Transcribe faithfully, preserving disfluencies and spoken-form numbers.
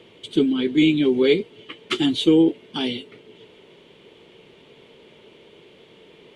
to my being away, and so I